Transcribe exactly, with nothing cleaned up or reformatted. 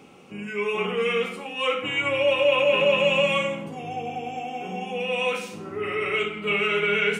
scendere